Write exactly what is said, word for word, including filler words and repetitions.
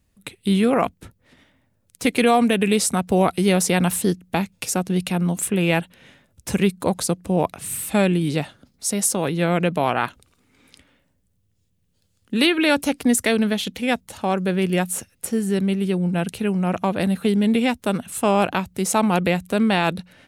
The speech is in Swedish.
Europe. Tycker du om det du lyssnar på, ge oss gärna feedback så att vi kan nå fler. Tryck också på följ. Se så, gör det bara. Luleå tekniska universitet har beviljats tio miljoner kronor av Energimyndigheten för att i samarbete med